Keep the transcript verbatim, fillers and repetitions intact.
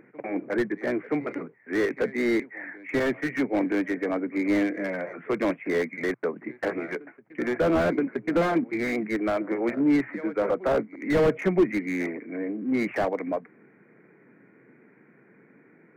다리 대생 숨부터 제 다디 시행 시주 공동 제정하고 기긴 소정 시에 레더디 그래서 당한 그기단 기긴기 나그 원니 시주다가 다 야와 첨부지기 니 샤버를 막